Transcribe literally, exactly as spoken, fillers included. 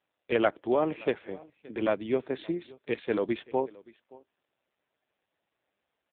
El actual jefe de la diócesis es el obispo